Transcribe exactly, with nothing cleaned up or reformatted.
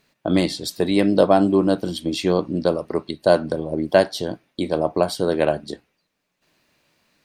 A més, estaríem davant d'una transmissió de la propietat de l'habitatge i de la plaça de garatge.